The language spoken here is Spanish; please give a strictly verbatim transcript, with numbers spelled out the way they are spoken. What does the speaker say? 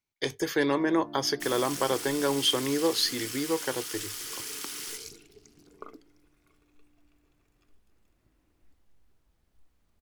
Este fenómeno hace que la lámpara tenga un sonido silbido característico.